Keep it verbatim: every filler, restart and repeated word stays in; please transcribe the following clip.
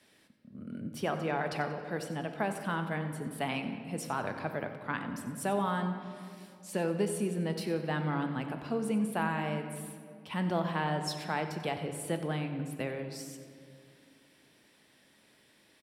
T L D R, a terrible person at a press conference and saying his father covered up crimes and so on. So this season, the two of them are on like opposing sides. Kendall has tried to get his siblings. There's